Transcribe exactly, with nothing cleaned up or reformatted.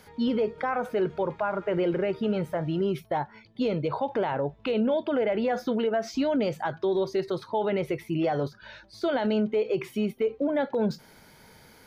y de cárcel por parte del régimen sandinista, quien dejó claro que no toleraría sublevaciones a todos estos jóvenes exiliados. Solamente existe una constitución